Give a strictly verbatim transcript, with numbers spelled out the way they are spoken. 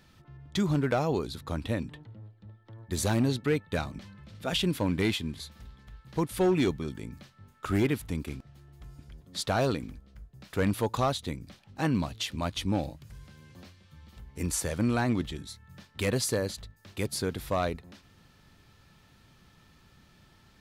two hundred hours of content, designer's breakdown, fashion foundations, portfolio building, creative thinking, styling, trend forecasting, and much, much more. In seven languages. Get assessed, get certified,